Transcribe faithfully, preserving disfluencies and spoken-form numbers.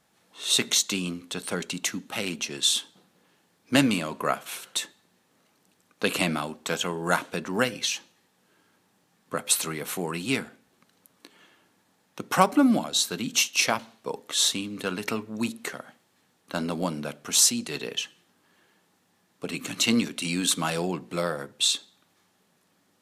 sixteen to thirty-two pages, mimeographed. They came out at a rapid rate, perhaps three or four a year. The problem was that each chapbook seemed a little weaker than the one that preceded it, but he continued to use my old blurbs.